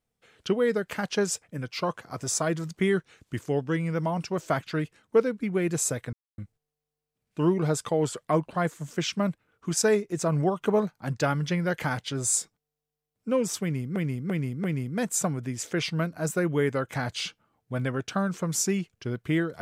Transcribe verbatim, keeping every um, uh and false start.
to weigh their catches in a truck at the side of the pier before bringing them onto a factory where they'll be weighed a second time. The rule has caused outcry from fishermen who say it's unworkable and damaging their catches. Noel Sweeney, Sweeney, Sweeney, Sweeney met some of these fishermen as they weigh their catch when they returned from sea to the pier